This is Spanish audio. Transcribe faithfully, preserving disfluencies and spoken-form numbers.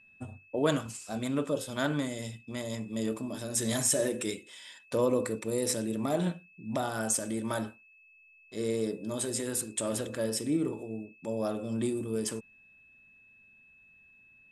O bueno, a mí en lo personal me, me, me dio como esa enseñanza de que todo lo que puede salir mal va a salir mal. Eh, no sé si has escuchado acerca de ese libro o, o algún libro de ese.